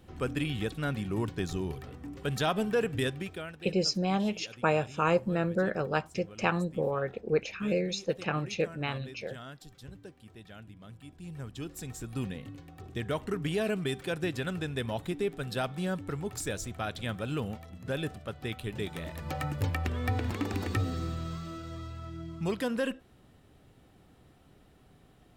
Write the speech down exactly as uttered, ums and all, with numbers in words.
ਪੱਧਰੀ ਯਤਨਾਂ ਦੀ ਲੋੜ ਤੇ ਜ਼ੋਰ। It is managed by a five-member elected town board which hires the township manager. Navjot Singh Sidhu ਨੇ ਤੇ ਡਾਕਟਰ ਬੀ ਆਰ ਅੰਬੇਦਕਰ ਦੇ ਜਨਮ ਦਿਨ ਦੇ ਮੌਕੇ ਤੇ ਪੰਜਾਬ ਦੀਆਂ ਪ੍ਰਮੁੱਖ ਸਿਆਸੀ ਪਾਰਟੀਆਂ ਵੱਲੋਂ ਦਲਿਤ ਪੱਤੇ ਖੇਡੇ ਗਏ। ਮੁਲਕ ਅੰਦਰ